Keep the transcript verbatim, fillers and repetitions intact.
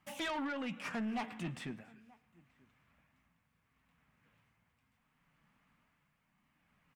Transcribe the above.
feel really connected to them.